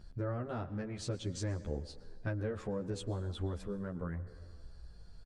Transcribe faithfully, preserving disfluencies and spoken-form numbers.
There are not many such examples, and therefore this one is worth remembering.